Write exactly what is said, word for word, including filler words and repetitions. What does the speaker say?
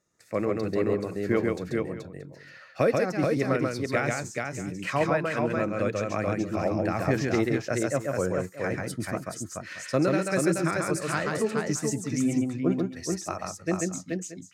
von Unternehmer für Unternehmer. Heute habe ich jemanden zu Gast, den kaum ein anderer im deutschsprachigen Raum dafür steht, dass Erfolg kein Zufall ist, sondern das Resultat aus Haltung, Disziplin und Prinzip.